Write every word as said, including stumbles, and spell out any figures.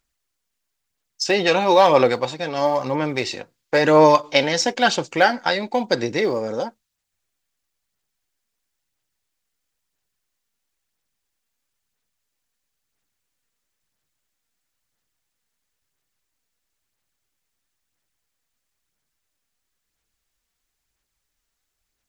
Sí, yo lo he jugado, lo que pasa es que no, no me envicio. Pero en ese Clash of Clans hay un competitivo, ¿verdad?